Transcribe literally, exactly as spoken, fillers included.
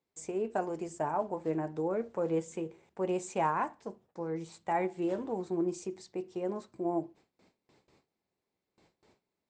e valorizar o governador por esse, por esse ato, por estar vendo os municípios pequenos com